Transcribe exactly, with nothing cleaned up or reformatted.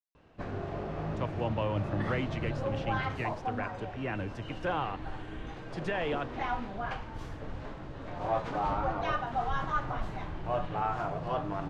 Off one by one from Rage Against the Machine to Gangster Rap to piano to guitar. Today I...